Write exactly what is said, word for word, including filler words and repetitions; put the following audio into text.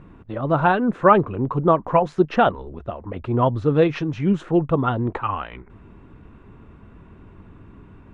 On the other hand, Franklin could not cross the channel without making observations useful to mankind.